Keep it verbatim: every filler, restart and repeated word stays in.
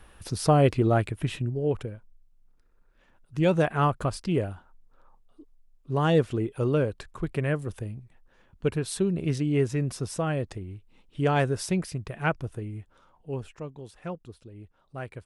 society like efficient water. The other Al Castilla, lively, alert, quick in everything, but as soon as he is in society, he either sinks into apathy or struggles helplessly like a